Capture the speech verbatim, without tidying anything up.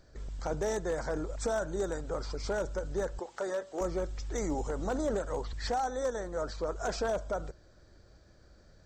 قديده هل شاليلين دول شالت ديك قيد وجدت ايوه مليلين او شاليلين دول شال اشافت